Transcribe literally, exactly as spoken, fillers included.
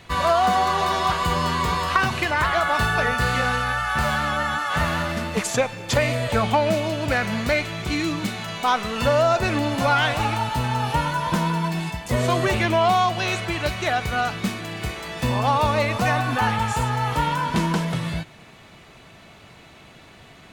Oh, how can I ever thank you except take you home and make you my loving wife, so we can always be together. Oh, ain't that nice?